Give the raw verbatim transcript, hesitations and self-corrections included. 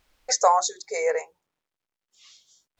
bystânsútkearing